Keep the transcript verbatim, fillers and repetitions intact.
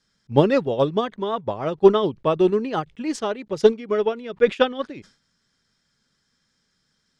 મને વોલમાર્ટમાં બાળકોના ઉત્પાદનોની આટલી સારી પસંદગી મળવાની અપેક્ષા નહોતી.